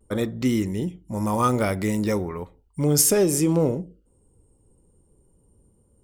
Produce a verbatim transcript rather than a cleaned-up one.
n'eddiini mu mawanga ag'enjawulo. Mu nsi ezimu